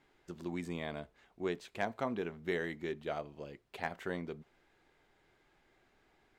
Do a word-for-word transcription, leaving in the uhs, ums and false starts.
of Louisiana, which Capcom did a very good job of like capturing the